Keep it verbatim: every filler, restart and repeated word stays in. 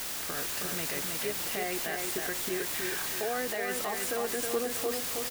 for to make a gift tag. That's super cute. Or there's also this little post